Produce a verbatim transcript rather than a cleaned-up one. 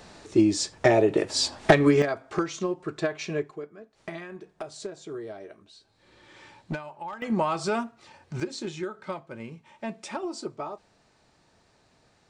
these additives. And we have personal protection equipment and accessory items. Now, Arnie Mazza, this is your company, and tell us about